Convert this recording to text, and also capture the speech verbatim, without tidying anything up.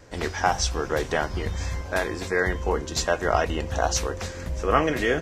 and your password right down here. That is very important. Just have your I D and password. So what I'm going to do